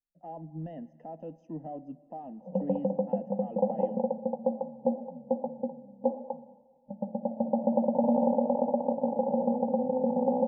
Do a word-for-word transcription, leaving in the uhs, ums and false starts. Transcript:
Armed men scattered throughout the palm trees at Al Fayoum.